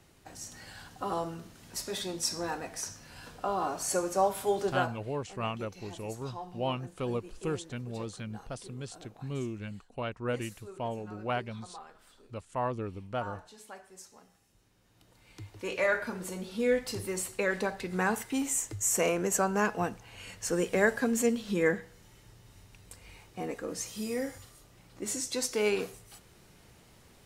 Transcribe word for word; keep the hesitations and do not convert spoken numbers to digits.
um, especially in ceramics. Uh, so it's all folded up. Time the horse roundup was over, one Philip Thurston was in pessimistic mood and quite ready to follow the wagons. The farther the better. Uh, just like this one. The air comes in here to this air ducted mouthpiece, same as on that one. So the air comes in here, and it goes here. This is just a